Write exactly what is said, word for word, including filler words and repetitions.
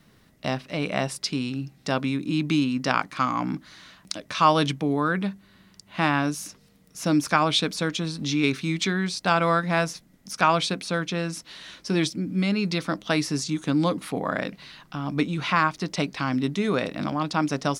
F A S T W E B dot com. College Board has some scholarship searches. G A Futures dot org has scholarship searches. So there's many different places you can look for it, uh, but you have to take time to do it. And a lot of times I tell